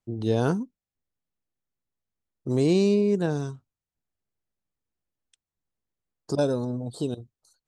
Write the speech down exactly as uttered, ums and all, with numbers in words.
Ya, mira, claro, me imagino.